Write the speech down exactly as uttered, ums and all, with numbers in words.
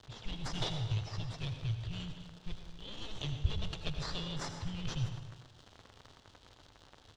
streaming session dot substack dot com with live and public episodes, commercial